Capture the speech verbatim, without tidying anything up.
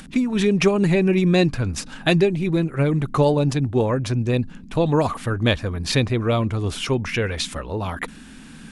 He was in John Henry Menton's, and then he went round to Collins and Ward's, and then Tom Rockford met him and sent him round to the sub-sheriffs for the lark.